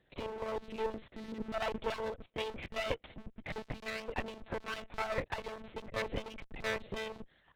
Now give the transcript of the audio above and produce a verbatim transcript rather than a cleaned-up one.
in worldviews, but I don't think that comparing, I mean, for my part, I don't think there's any comparison